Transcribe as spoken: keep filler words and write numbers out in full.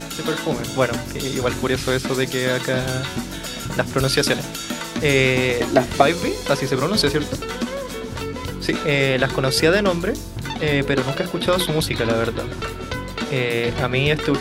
de perfume. Bueno, igual curioso eso de que acá las pronunciaciones. Eh, las five B, así se pronuncia, ¿cierto? Sí, eh, las conocía de nombre, eh, pero nunca he escuchado su música, la verdad. Eh, a mí este